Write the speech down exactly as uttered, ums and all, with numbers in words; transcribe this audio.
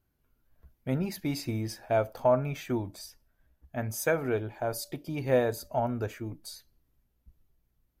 Many species have thorny shoots, and several have sticky hairs on the shoots.